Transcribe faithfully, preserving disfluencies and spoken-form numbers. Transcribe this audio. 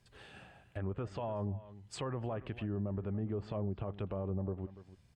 And with this song, sort of like if you remember the Migos song we talked about a number of weeks